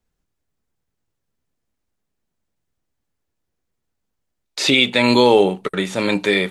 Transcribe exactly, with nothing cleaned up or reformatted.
Sí, tengo precisamente